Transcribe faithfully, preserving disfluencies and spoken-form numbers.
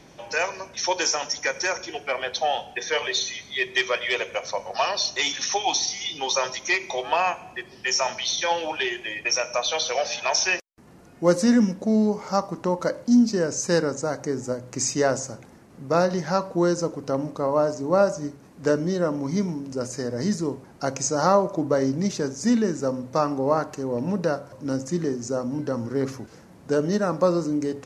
Terme, il faut des indicateurs qui nous permettront de faire les suivis et d'évaluer les performances. Et il faut aussi nous indiquer comment les, les ambitions ou les, les, les intentions seront financées. Waziri mkuu hakutoka nje ya sera zake za kisiasa, bali hakuweza kutamka wazi wazi dhamira muhimu za sera hizo, akisahau kubainisha zile za mpango wake wa muda na zile za muda mrefu, dhamira ambazo zinge